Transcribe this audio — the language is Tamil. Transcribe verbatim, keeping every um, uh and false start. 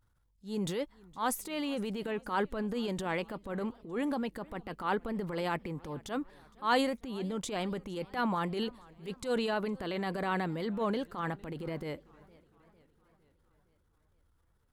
இன்று ஆஸ்திரேலிய விதிகள் கால்பந்து என்று அழைக்கப்படும் ஒழுங்கமைக்கப்பட்ட கால்பந்து விளையாட்டின் தோற்றம் ஆயிரத்து எண்ணூற்றி ஐம்பத்தி எட்டாம் ஆண்டில் விக்டோரியாவின் தலைநகரான மெல்போர்னில் காணப்படுகிறது.